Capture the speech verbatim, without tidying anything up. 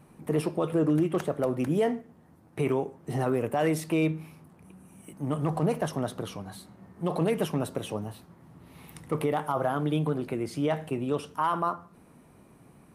tres o cuatro eruditos te aplaudirían, pero la verdad es que no, no conectas con las personas, no conectas con las personas. Lo que era Abraham Lincoln el que decía que Dios ama